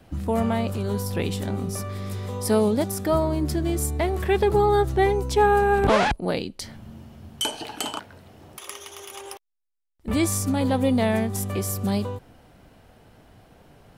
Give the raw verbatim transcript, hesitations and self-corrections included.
for my illustrations. So let's go into this incredible adventure! Oh, wait. This, my lovely nerds, is my